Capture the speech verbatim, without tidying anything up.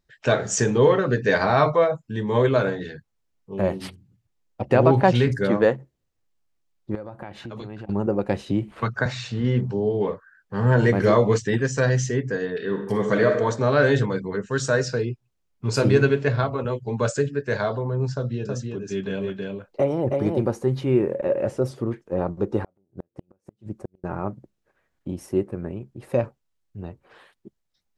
Tá, cenoura, beterraba, limão e laranja. É. Hum. Até Oh, que abacaxi, se legal. tiver. Se tiver abacaxi também, já manda abacaxi. Abacaxi, boa. Ah, Mas legal, eu, gostei dessa receita. É, Eu, como eu falei, eu aposto na laranja, mas vou reforçar isso aí. Não sabia da sim. beterraba, não. Como bastante beterraba, mas não sabia desse Sabia desse poder poder dela. dela. É, porque tem bastante é, essas frutas, é, a beterraba, né, tem bastante vitamina A e C também, e ferro, né?